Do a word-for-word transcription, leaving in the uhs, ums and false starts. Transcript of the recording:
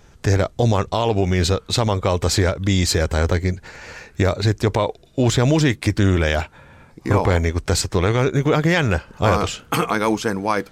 tehdä oman albuminsa samankaltaisia biisejä tai jotakin. Ja sitten jopa uusia musiikkityylejä rupeaa niin kuin tässä tulee, joka on niin kuin aika jännä ajatus. Aika usein White